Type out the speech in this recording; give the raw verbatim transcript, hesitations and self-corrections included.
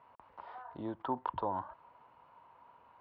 ютуб том